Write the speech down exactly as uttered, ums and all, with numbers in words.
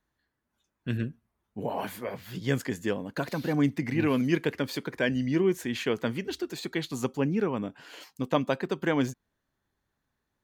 Мгм. Вау, оф офигенско сделано. Как там прямо М. интегрирован мир, как там всё как-то анимируется еще. Там видно, что это всё, конечно, запланировано, но там так это прямо с